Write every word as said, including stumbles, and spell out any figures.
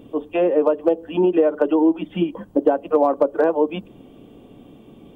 उसके एवज में क्रीमी लेयर का जो ओबीसी जाति प्रमाण पत्र है वो भी